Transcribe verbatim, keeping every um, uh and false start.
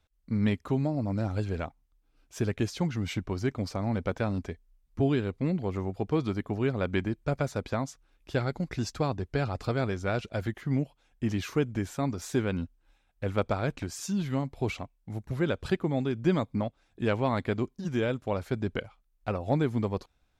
Mais comment on en est arrivé là ? C'est la question que je me suis posée concernant les paternités. Pour y répondre, je vous propose de découvrir la B D Papa Sapiens, qui raconte l'histoire des pères à travers les âges avec humour et les chouettes dessins de Sévanie. Elle va paraître le six juin prochain. Vous pouvez la précommander dès maintenant et avoir un cadeau idéal pour la fête des pères. Alors rendez-vous dans votre...